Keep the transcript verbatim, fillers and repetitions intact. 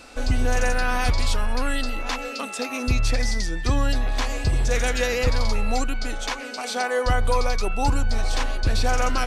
I'm taking these chances and doing it. You take up your head and we move the bitch. My shot it rock go like a Buddha bitch. Man, shout out my